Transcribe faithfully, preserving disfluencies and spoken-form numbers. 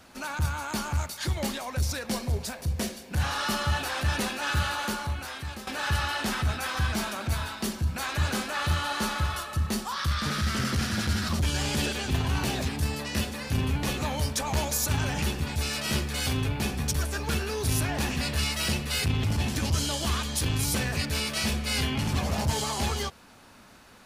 Now, come on, y'all, let's say it one more time.